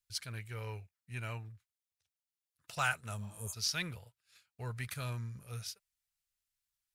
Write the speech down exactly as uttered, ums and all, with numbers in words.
it's going to go, you know, platinum with a single or become a,